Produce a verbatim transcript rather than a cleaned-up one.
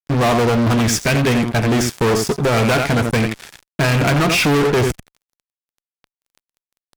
rather than money spending, at least for uh, that kind of thing. And I'm not sure if